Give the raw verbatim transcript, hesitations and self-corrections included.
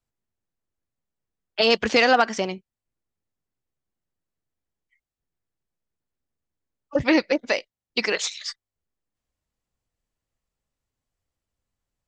Eh, prefiero las vacaciones. Yo creo.